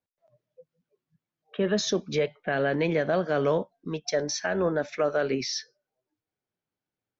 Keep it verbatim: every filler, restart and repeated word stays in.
Queda subjecte a l'anella del galó mitjançant una flor de lis.